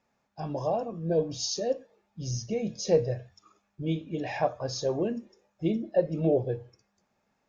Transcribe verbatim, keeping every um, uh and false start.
Amɣar ma wesser yezga yettader, mi ilḥeq asawen din ad immuɣben.